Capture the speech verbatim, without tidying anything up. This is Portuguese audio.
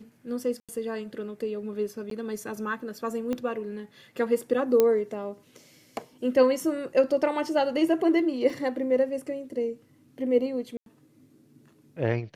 não sei se você já entrou no U T I alguma vez na sua vida, mas as máquinas fazem muito barulho, né? Que é o respirador e tal. Então, isso, eu tô traumatizada desde a pandemia. É a primeira vez que eu entrei. Primeira e última. É,